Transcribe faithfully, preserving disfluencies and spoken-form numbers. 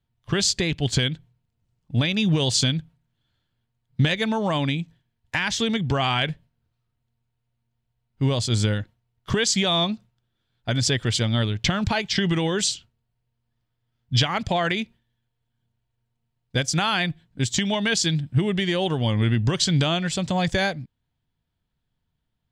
Chris Stapleton, Lainey Wilson, Megan Maroney, Ashley McBride. Who else is there? Chris Young. I didn't say Chris Young earlier. Turnpike Troubadours. John Party. That's nine. There's two more missing. Who would be the older one? Would it be Brooks and Dunn or something like that?